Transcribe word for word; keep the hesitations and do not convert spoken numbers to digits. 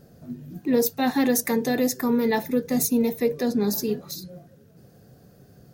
Los pájaros cantores comen la fruta sin efectos nocivos.